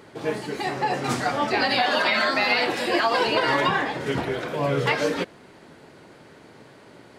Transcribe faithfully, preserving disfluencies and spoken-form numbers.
Down the elevator bay. The elevator.